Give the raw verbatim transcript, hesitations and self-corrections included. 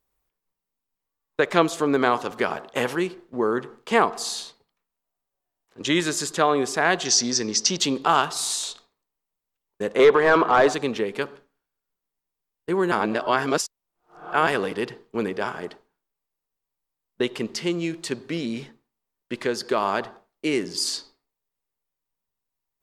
that comes from the mouth of God. Every word counts. And Jesus is telling the Sadducees, and he's teaching us, that Abraham, Isaac, and Jacob, they were not annihilated when they died. They continue to be because God is.